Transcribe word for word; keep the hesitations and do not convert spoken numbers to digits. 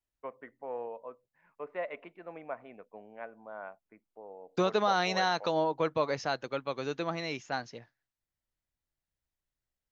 O tipo, o, o sea, es que yo no me imagino con un alma tipo Tú no te cuerpo a imaginas cuerpo. como cuerpo, exacto, cuerpo, que tú te imaginas distancia.